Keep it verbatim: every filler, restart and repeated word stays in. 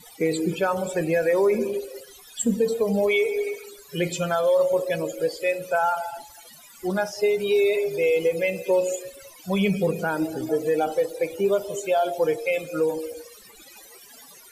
que escuchamos el día de hoy es un texto muy leccionador porque nos presenta una serie de elementos muy importantes. Desde la perspectiva social, por ejemplo,